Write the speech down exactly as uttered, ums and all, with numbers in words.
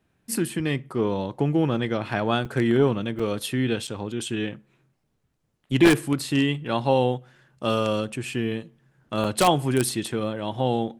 第一次去那个公共的那个海湾可以游泳的那个区域的时候，就是一对夫妻，然后呃就是呃丈夫就骑车，然后